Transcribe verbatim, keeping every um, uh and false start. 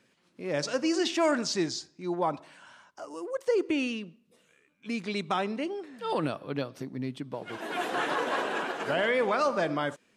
Yes, are these assurances you want, uh, would they be legally binding? Oh, no, I don't think we need to bother. Very well, then, my friend.